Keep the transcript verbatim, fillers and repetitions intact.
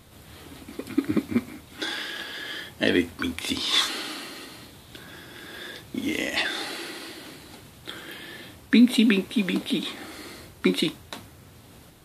Avec Mitzi. Yeah. Binky, binky, binky. Binky.